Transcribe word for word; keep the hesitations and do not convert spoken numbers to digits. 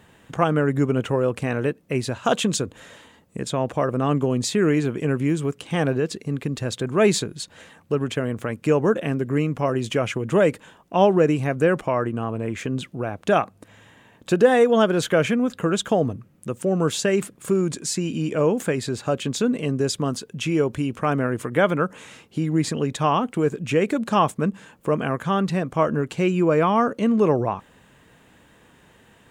primary gubernatorial candidate Asa Hutchinson. It's all part of an ongoing series of interviews with candidates in contested races. Libertarian Frank Gilbert and the Green Party's Joshua Drake already have their party nominations wrapped up. Today, we'll have a discussion with Curtis Coleman. The former Safe Foods C E O faces Hutchinson in this month's G O P primary for governor. He recently talked with Jacob Kaufman from our content partner K U A R in Little Rock.